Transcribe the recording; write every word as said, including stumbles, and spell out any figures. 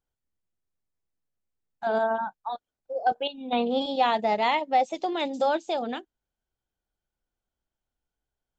अ, और तो अभी नहीं याद आ रहा है। वैसे तुम इंदौर से हो ना?